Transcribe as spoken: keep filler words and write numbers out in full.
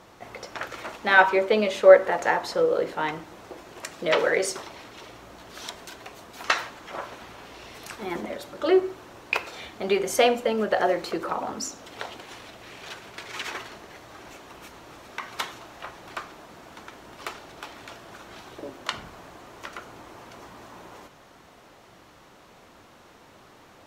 Now, if your thing is short, that's absolutely fine. No worries. And there's my glue. And do the same thing with the other two columns.